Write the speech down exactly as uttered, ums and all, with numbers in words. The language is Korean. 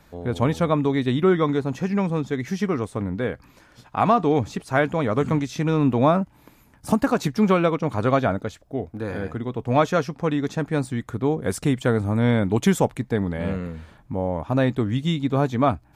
그래서 전희철 감독이 이제 일요일 경기에서는 최준용 선수에게 휴식을 줬었는데 아마도 십사 일 동안 여덟 경기 치르는 동안 선택과 집중 전략을 좀 가져가지 않을까 싶고 네. 네, 그리고 또 동아시아 슈퍼리그 챔피언스 위크도 에스케이 입장에서는 놓칠 수 없기 때문에 음. 뭐 하나의 또 위기이기도 하지만